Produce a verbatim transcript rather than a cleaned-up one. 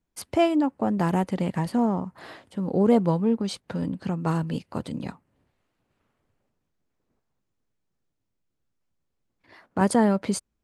스페인어권 나라들에 가서 좀 오래 머물고 싶은 그런 마음이 있거든요. 맞아요.